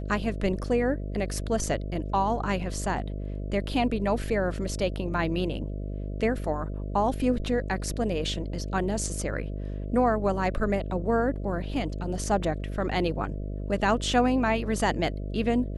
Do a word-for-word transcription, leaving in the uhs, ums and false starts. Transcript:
I have been clear and explicit in all I have said. There can be no fear of mistaking my meaning. Therefore, all future explanation is unnecessary, nor will I permit a word or a hint on the subject from anyone, without showing my resentment, even